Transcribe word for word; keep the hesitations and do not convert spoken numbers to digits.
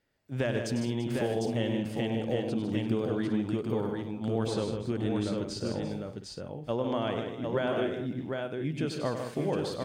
that it's meaningful and, and ultimately good, or even good, or even more so good in and of itself. Elamai, rather, rather, you just are forced.